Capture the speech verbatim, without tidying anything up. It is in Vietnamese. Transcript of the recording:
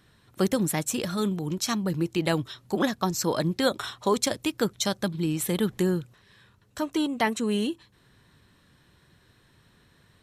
Với tổng giá trị hơn bốn trăm bảy mươi tỷ đồng cũng là con số ấn tượng, hỗ trợ tích cực cho tâm lý giới đầu tư. Thông tin đáng chú ý,